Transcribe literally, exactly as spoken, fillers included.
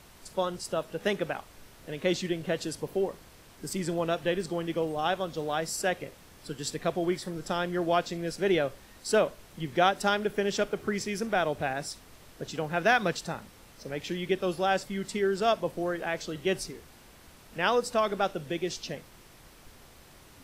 It's fun stuff to think about. And in case you didn't catch this before, the Season one update is going to go live on July second. So just a couple weeks from the time you're watching this video. So you've got time to finish up the preseason battle pass, but you don't have that much time. So make sure you get those last few tiers up before it actually gets here. Now let's talk about the biggest change.